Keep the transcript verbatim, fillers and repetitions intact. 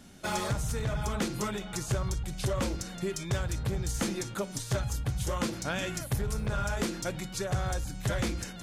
I say I run it, run it, cause I'm in control. Hypnotic Hennessy, a couple shots of Patron. I had you feeling nice, I get your eyes a kite.